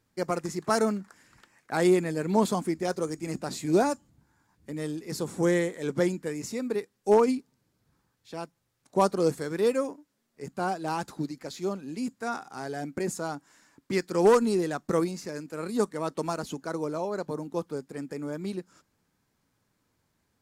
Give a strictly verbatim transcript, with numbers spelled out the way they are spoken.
que participaron ahí en el hermoso anfiteatro que tiene esta ciudad. En el, eso fue el veinte de diciembre. Hoy, ya cuatro de febrero, está la adjudicación lista a la empresa Pietroboni de la provincia de Entre Ríos, que va a tomar a su cargo la obra por un costo de treinta y nueve mil